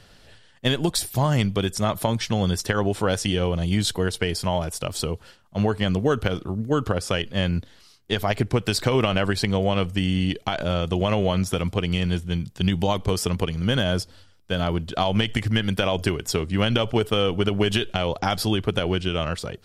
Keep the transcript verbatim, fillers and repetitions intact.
And it looks fine, but it's not functional and it's terrible for S E O. And I use Squarespace and all that stuff. So I'm working on the WordPress WordPress site. And if I could put this code on every single one of the uh, the one oh ones that I'm putting in as the, the new blog posts that I'm putting them in as, then I would I'll make the commitment that I'll do it. So if you end up with a with a widget, I will absolutely put that widget on our site.